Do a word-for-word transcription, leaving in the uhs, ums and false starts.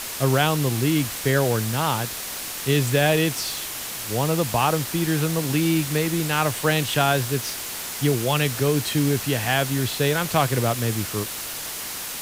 around the league, fair or not, is that it's one of the bottom feeders in the league, maybe not a franchise that's you want to go to if you have your say. And I'm talking about maybe for